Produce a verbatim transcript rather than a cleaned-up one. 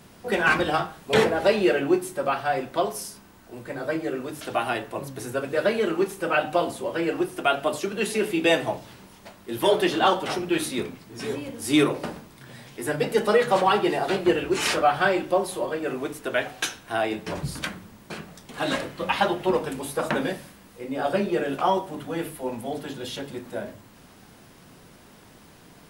ممكن اعملها، ممكن اغير الويدث تبع هاي البلس وممكن اغير الويدث تبع هاي البلس، بس اذا بدي اغير الويدث تبع البلس واغير الويدث تبع البلس شو بده يصير في بينهم؟ الفولتج الاوتبوت شو بده يصير؟ زيرو. زيرو. اذا بدي طريقه معينه اغير الويدث تبع هاي البلس واغير الويدث تبع هاي البلس. هلا احد الطرق المستخدمه اني اغير الاوتبوت ويف فورم فولتج للشكل الثاني.